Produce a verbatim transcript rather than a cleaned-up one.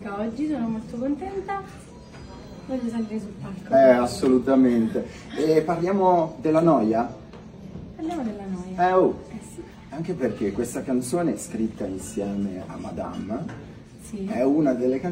Oggi sono molto contenta, voglio salire sul palco. Eh, assolutamente. E parliamo della noia? Parliamo della noia. Eh, oh. Eh sì. Anche perché questa canzone scritta insieme a Madame sì. è una delle canzoni